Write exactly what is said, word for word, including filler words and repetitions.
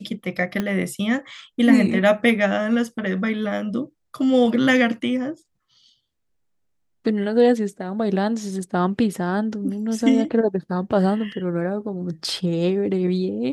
tiquiteca que le decían, y la gente Sí, era pegada en las paredes bailando como lagartijas. pero uno no sabía si estaban bailando, si se estaban pisando, uno no sabía Sí, qué era lo que estaban pasando, pero no era como chévere, bien.